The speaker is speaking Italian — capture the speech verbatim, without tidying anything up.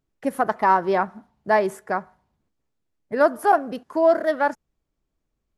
che fa da cavia, da esca. E lo zombie corre verso